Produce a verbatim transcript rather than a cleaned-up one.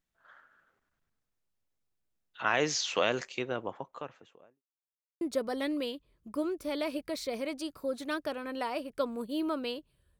عايز سؤال كده، بفكر في سؤال. जबलनि में गुम थियल हिक शहर जी खोजना करण लाइ हिक मुहिम में